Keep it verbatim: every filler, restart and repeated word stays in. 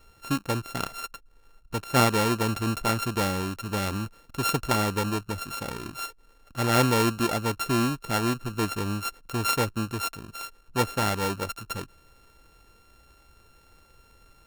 keep them fresh, but Friday went in twice a day to them to supply them with necessaries, and I made the other two carry provisions to a certain distance, where Friday was to take